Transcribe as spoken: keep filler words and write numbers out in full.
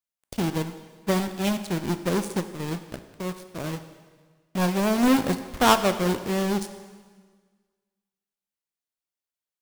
Stephen then answered evasively but forcefully. Naomi is probably is